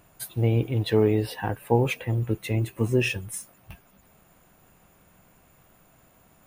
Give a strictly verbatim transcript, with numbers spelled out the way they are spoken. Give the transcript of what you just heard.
His knee injuries had forced him to change positions.